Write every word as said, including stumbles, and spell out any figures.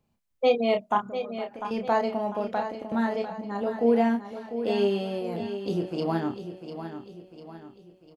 Tener tanto por parte de mi padre como por parte de mi madre, una locura, eh, y y bueno